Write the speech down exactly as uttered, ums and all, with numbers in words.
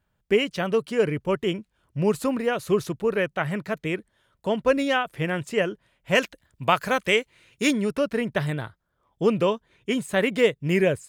ᱯᱮᱼᱪᱟᱸᱫᱚᱠᱤᱭᱟᱹ ᱨᱤᱯᱳᱨᱴᱤᱝ ᱢᱩᱨᱥᱩᱢ ᱨᱮᱭᱟᱜ ᱥᱩᱨᱥᱩᱯᱩᱨ ᱨᱮ ᱛᱟᱦᱮᱱ ᱠᱷᱟᱹᱛᱤᱨ ᱠᱳᱢᱯᱟᱱᱤᱭᱟᱜ ᱯᱷᱤᱱᱟᱱᱥᱤᱭᱟᱞ ᱦᱮᱞᱛᱷ ᱵᱟᱠᱷᱨᱟᱛᱮ ᱤᱧ ᱧᱩᱛᱟᱹᱛ ᱨᱤᱧ ᱛᱟᱦᱮᱱᱟ ᱩᱱᱫᱚ ᱤᱧ ᱥᱟᱹᱨᱤᱜᱮ ᱱᱤᱨᱟᱹᱥ ᱾